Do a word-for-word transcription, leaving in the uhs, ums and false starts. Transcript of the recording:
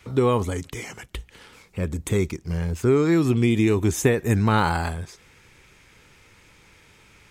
though I was like, damn it. Had to take it, man. So it was a mediocre set in my eyes.